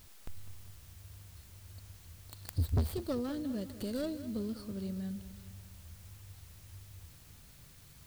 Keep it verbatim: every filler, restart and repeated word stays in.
спасибо лановой от героев былых времен.